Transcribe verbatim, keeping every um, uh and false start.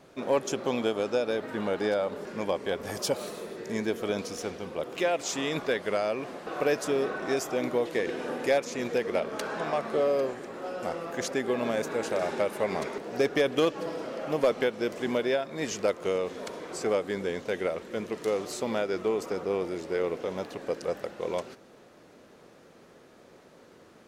Orice punct de vedere, primăria nu va pierde aici, indiferent ce se întâmplă. Chiar și integral, prețul este încă ok. Chiar și integral. Numai că na, câștigul nu mai este așa performant. De pierdut, nu va pierde primăria nici dacă se va vinde integral, pentru că suma de două sute douăzeci de euro pe metru pătrat acolo